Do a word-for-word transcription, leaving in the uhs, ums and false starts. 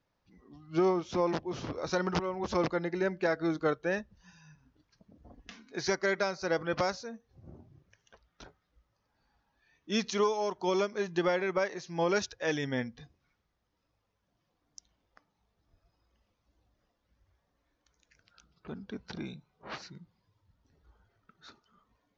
जो सॉल्व उस assignment problem को सॉल्व करने के लिए हम क्या यूज करते हैं। इसका करेक्ट आंसर है अपने पास ईच रो और column is divided by smallest element. Twenty three C